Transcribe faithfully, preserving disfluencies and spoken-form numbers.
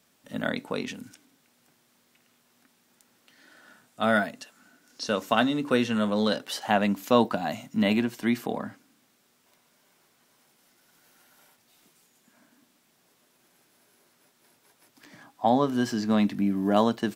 in our equation. Alright, so finding the equation of ellipse having foci negative three, four. All of this is going to be relative